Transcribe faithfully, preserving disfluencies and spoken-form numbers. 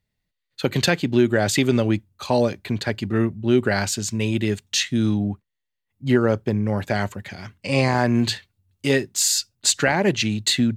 So Kentucky bluegrass, even though we call it Kentucky bluegrass, is native to Europe and North Africa. And its strategy to